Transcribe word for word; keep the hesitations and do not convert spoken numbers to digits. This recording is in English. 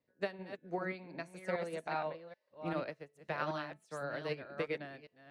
than worrying necessarily about, you know, if it's balanced or are they, they going to